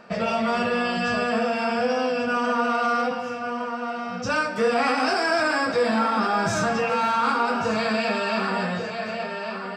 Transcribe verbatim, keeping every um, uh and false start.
जग